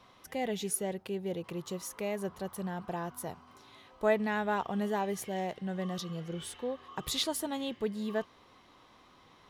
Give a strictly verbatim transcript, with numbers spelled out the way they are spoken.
režisérky Věry Kryčevské Zatracená práce. Pojednává o nezávislé novinařině v Rusku a přišla se na něj podívat